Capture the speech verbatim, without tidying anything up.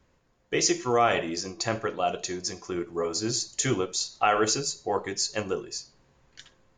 Basic varieties in temperate latitudes include roses, tulips, irises, orchids, and lilies.